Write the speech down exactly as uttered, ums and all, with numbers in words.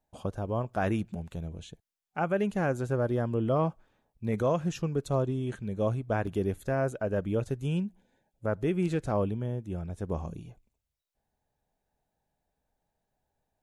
مخاطبان غریب ممکنه باشه. اول اینکه حضرت ولی امرالله نگاهشون به تاریخ نگاهی برگرفته از ادبیات دین و به ویژه تعالیم دیانت بهائیه.